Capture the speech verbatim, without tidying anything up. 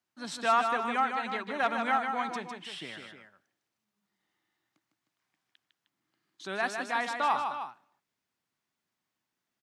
The stuff that we aren't going to get rid of and we aren't going to share. So that's the guy's thought.